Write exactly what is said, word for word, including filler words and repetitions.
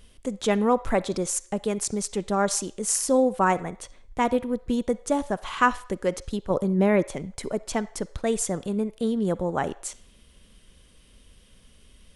The general prejudice against Mister Darcy is so violent that it would be the death of half the good people in Meryton to attempt to place him in an amiable light.